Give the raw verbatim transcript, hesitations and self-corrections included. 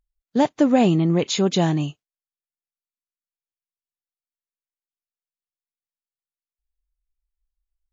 Let the rain enrich your journey.